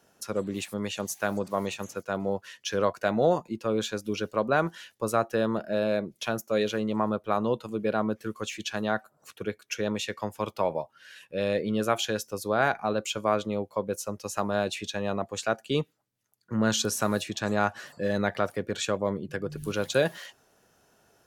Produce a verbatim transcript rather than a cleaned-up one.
co robiliśmy miesiąc temu, dwa miesiące temu czy rok temu i to już jest duży problem. Poza tym często jeżeli nie mamy planu, to wybieramy tylko ćwiczenia, w których czujemy się komfortowo i nie zawsze jest to złe, ale przeważnie u kobiet są to same ćwiczenia na pośladki, u mężczyzn same ćwiczenia na klatkę piersiową i tego typu rzeczy.